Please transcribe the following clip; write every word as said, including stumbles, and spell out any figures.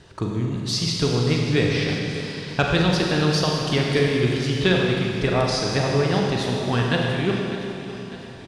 commune Sisteronnet-Buèche. À présent, c'est un ensemble qui accueille le visiteur avec une terrasse verdoyante et son coin nature.